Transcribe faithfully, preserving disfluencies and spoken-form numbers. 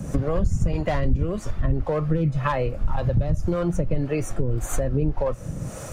Rose, Saint Andrews and Coatbridge High are the best known secondary schools serving Coatbridge.